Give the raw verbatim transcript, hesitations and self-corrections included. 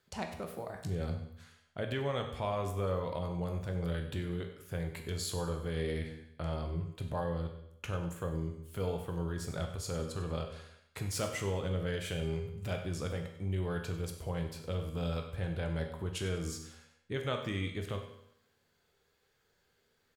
teched before. Yeah. I do want to pause, though, on one thing that I do think is sort of a, um, to borrow a term from Phil from a recent episode, sort of a conceptual innovation that is, I think, newer to this point of the pandemic, which is, if not the, if not